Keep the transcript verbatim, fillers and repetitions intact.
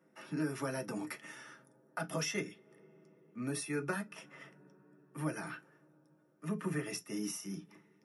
Le voilà donc. Approchez. Monsieur Bach, voilà. Vous pouvez rester ici.